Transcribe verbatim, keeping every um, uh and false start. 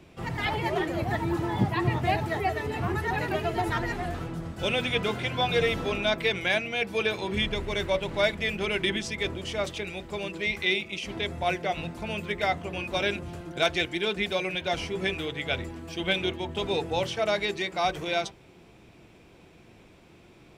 অন্যদিকে দক্ষিণবঙ্গের এই বন্যাকে ম্যানমেড বলে অভিহিত করে গত কয়েকদিন ধরে ডিভিসিকে দুষে আসছেন মুখ্যমন্ত্রী। এই ইস্যুতে পাল্টা মুখ্যমন্ত্রীকে আক্রমণ করেন রাজ্যের বিরোধী দলনেতা শুভেন্দু অধিকারী। শুভেন্দুর বক্তব্য, বর্ষার আগে যে কাজ হয়ে আসছে